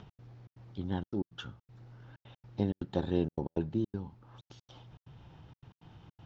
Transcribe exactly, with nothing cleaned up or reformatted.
Inartucho, en el terreno baldío,